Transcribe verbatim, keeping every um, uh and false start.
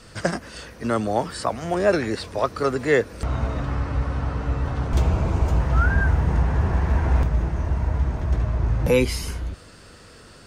என்னமோ செம்மையாக இருக்குது பார்க்குறதுக்கு. ஏய்